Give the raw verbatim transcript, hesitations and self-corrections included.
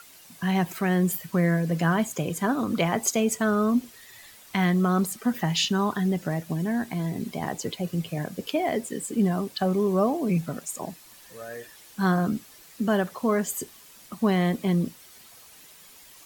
I have friends where the guy stays home. Dad stays home, and mom's the professional and the breadwinner, and dads are taking care of the kids. It's, you know, total role reversal. Right. Um, but of course, when, and